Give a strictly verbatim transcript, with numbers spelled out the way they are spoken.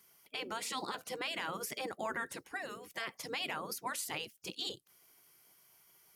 a bushel of tomatoes in order to prove that tomatoes were safe to eat.